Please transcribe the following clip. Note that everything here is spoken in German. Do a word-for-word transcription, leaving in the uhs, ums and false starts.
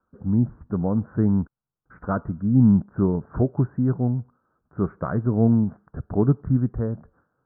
Für mich, the one thing, Strategien zur Fokussierung, zur Steigerung der Produktivität,